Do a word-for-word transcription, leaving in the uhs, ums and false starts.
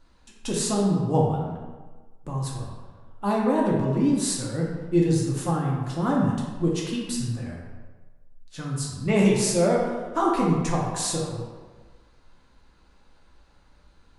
To some woman. Boswell. I rather believe, sir, it is the fine climate which keeps him there. Johnson. Nay, sir, how can you talk so?